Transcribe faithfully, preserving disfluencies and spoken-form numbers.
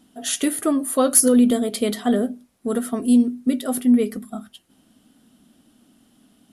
Stiftung Volkssolidarität Halle wurde von ihm mit auf den Weg gebracht.